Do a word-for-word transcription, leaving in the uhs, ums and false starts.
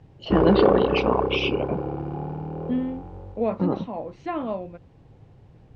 前的时候也是老师。嗯，哇，真的嗯。好像啊，我们